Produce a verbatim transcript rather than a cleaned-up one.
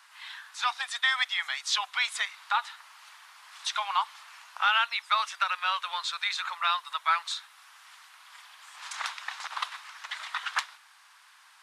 It's nothing to do with you, mate, so beat it. Dad, what's going on? Our Auntie belted at Imelda once, so these will come round on the bounce.